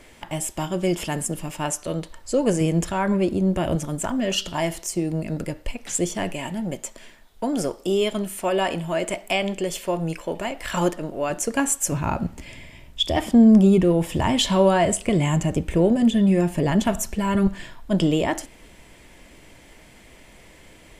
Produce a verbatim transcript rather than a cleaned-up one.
essbare Wildpflanzen verfasst und so gesehen tragen wir ihn bei unseren Sammelstreifzügen im Gepäck sicher gerne mit. Umso ehrenvoller, ihn heute endlich vor Mikro bei Kraut im Ohr zu Gast zu haben. Steffen Guido Fleischhauer ist gelernter Diplom-Ingenieur für Landschaftsplanung und lehrt